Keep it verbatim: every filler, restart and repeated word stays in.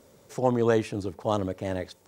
formulations of quantum mechanics